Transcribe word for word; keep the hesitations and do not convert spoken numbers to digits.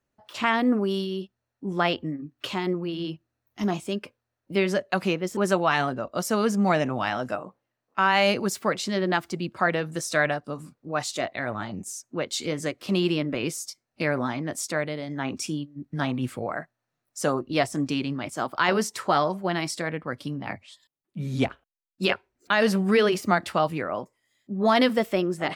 can we lighten? Can we, and I think there's, a, okay, this was a while ago. So it was more than a while ago. I was fortunate enough to be part of the startup of WestJet Airlines, which is a Canadian-based airline that started in nineteen ninety-four. So yes, I'm dating myself. I was twelve when I started working there. Yeah. Yeah. I was really smart twelve-year-old. One of the things that